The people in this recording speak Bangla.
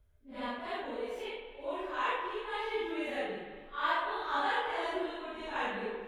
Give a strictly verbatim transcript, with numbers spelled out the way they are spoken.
ডাক্তার বলেছে ওর হাড় তিন মাসে জুড়ে যাবে আর ও আবার খেলাধুলো করতে পারবে।